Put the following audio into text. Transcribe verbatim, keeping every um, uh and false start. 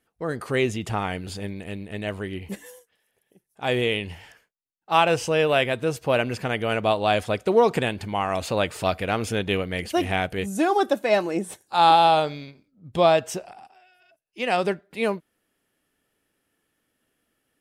we're in crazy times in, in, in every, I mean, honestly, like at this point, I'm just kind of going about life. Like the world could end tomorrow. So like, fuck it. I'm just going to do what makes like, me happy. Zoom with the families. Um, but uh, you know, they're, you know,